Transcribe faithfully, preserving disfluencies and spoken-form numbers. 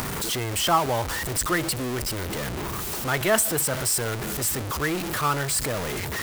James Shotwell. It's great to be with you again. My guest this episode is the great Connor Skelly.